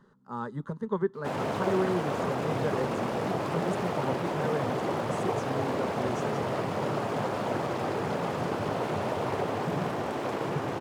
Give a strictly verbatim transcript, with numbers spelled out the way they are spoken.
Uh, you can think of it like a highway with a major exit. So just think of a big highway with six major places.